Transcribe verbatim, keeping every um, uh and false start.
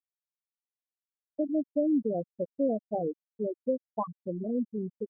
It was dangerous to suicide to exist back in nineteen